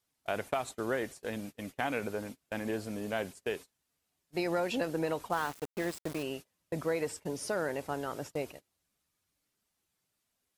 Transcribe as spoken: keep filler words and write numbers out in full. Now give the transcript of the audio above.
at a faster rate in, in Canada than, than it is in the United States. The erosion of the middle class appears to be the greatest concern, if I'm not mistaken.